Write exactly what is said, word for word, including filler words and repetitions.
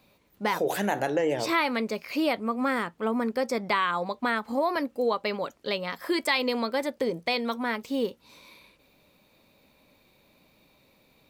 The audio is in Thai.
แบบโหขนาดนั้นเลยครับใช่มันจะเครียดมากๆแล้วมันก็จะดาวมากๆเพราะว่ามันกลัวไปหมดอะไรเงี้ยคือใจนึงมันก็จะตื่นเต้นมากๆที่